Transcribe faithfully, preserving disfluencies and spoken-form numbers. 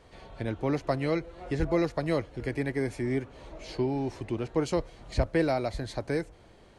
en el pueblo español, y es el pueblo español el que tiene que decidir su futuro. Es por eso que se apela a la sensatez